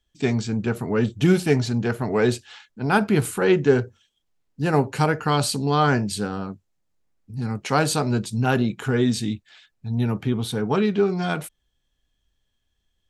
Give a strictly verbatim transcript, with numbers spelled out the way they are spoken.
things in different ways, do things in different ways, and not be afraid to, you know, cut across some lines, uh, you know, try something that's nutty, crazy. And, you know, people say, what are you doing that for?